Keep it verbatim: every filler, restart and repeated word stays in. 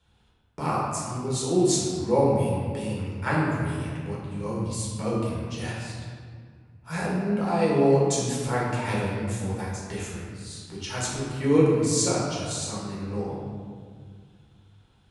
But he was also wrong in being angry at what you only spoke in jest. And I ought to thank heaven for that difference, which has procured me such a son-in-law.